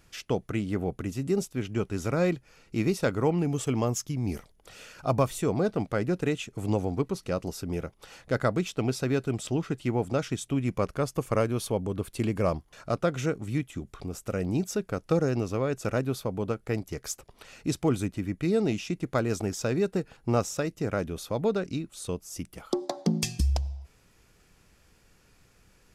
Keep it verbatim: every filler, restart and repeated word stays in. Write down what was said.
что при его президентстве ждет Израиль и весь огромный мусульманский мир. Обо всем этом пойдет речь в новом выпуске «Атласа мира». Как обычно, мы советуем слушать его в нашей студии подкастов «Радио Свобода» в Телеграм, а также в YouTube на странице, которая называется «Радио Свобода. Контекст». Используйте ви пи эн и ищите полезные советы на сайте «Радио Свобода» и в соцсетях.